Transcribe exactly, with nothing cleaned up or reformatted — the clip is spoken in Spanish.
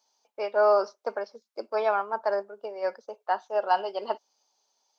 Pero, ¿te parece si te puedo llamar más tarde? Porque veo que se está cerrando ya la